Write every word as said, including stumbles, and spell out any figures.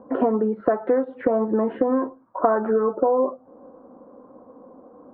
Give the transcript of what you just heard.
can be sectors, transmission, quadruple,